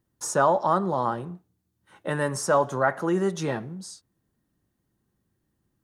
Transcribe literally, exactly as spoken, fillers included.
sell online, and then sell directly to gyms.